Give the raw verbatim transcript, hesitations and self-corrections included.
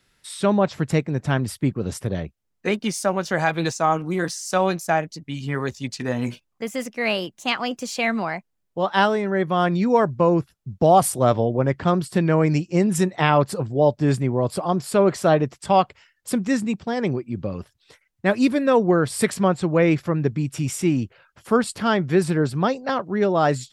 so much for taking the time to speak with us today. Thank you so much for having us on. We are so excited to be here with you today. This is great. Can't wait to share more. Well, Allie and Rayvon, you are both boss level when it comes to knowing the ins and outs of Walt Disney World. So I'm so excited to talk some Disney planning with you both. Now, even though we're six months away from the B T C, first-time visitors might not realize